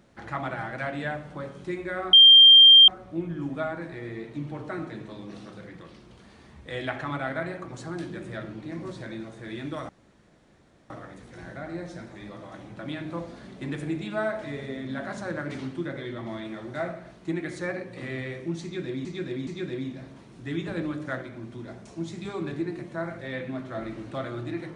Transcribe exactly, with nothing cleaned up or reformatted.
La Cámara Agraria pues tenga un lugar eh, importante en todo nuestro territorio. Eh, las cámaras agrarias, como saben, desde hace algún tiempo se han ido cediendo a las organizaciones agrarias, se han cedido a los ayuntamientos y, en definitiva, eh, la Casa de la Agricultura que hoy vamos a inaugurar tiene que ser eh, un sitio de, sitio de, sitio de vida, de vida de nuestra agricultura, un sitio donde tienen que estar eh, nuestros agricultores, donde tienen que